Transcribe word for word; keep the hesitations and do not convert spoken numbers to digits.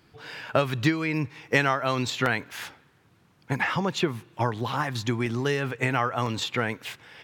of doing in our own strength. And how much of our lives do we live in our own strength?